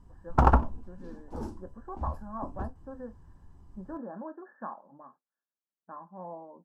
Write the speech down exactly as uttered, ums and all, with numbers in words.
时候，就是也不说保持很好关系，就是你就联络就少了嘛。然后